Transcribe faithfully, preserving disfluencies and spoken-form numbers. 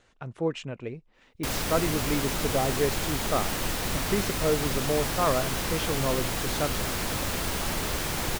Unfortunately, each study would lead us to digest too far and presupposes a more thorough and special knowledge of the subject.